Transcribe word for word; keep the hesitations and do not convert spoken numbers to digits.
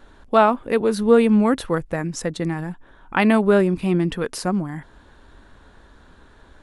Well, it was William Wordsworth then, said Janetta. I know William came into it somewhere.